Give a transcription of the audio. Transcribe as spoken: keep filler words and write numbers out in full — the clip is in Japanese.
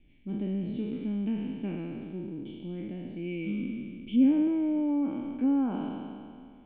私小さんだった私ピアノが